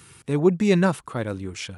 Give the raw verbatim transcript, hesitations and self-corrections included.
"There would be enough," cried Alyosha.